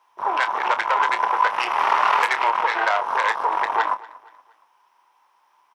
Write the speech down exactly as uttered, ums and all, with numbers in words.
Gracias, lamentablemente hasta aquí tenemos la, la consecuencia.